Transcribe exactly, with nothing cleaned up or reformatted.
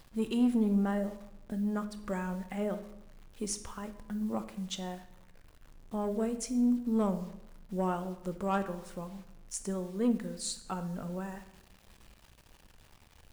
the evening mail, a nut-brown ale, his pipe and rocking chair, are waiting long while the bridal throng still lingers unaware.